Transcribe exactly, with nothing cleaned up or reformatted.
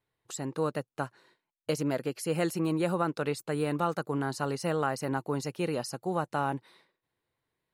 tuotetta, esimerkiksi Helsingin Jehovan todistajien valtakunnansali sellaisena kuin se kirjassa kuvataan,